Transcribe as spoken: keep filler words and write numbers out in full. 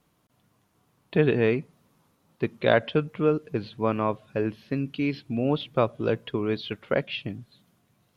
Today, the cathedral is one of Helsinki's most popular tourist attractions.